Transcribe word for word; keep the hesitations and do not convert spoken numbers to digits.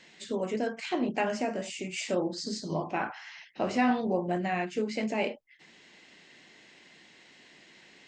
是我觉得看你当下的需求是什么吧。好像我们呐、就现在